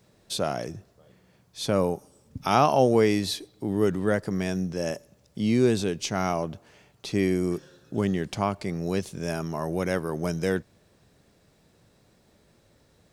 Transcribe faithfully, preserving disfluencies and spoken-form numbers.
side. So I always would recommend that you as a child to, when you're talking with them or whatever, when they're